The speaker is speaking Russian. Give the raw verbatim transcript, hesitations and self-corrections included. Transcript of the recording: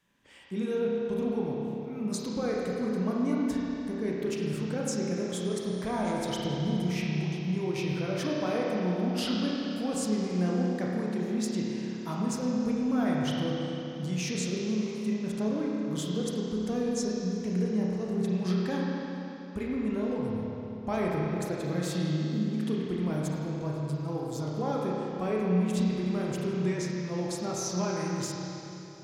Или даже по-другому, наступает какой-то момент, какая-то точка дефлокации, когда государству кажется, что в будущем будет не очень хорошо, поэтому лучше бы косвенный налог какой-то ввести. А мы с вами понимаем, что еще со времени Екатерины второй государство пытается никогда не обкладывать мужика прямыми налогами. Поэтому мы, кстати, в России никто не понимает, сколько он платит налогов с зарплаты, поэтому мы все не понимаем, что эн дэ эс – это налог с нас с вами, а не с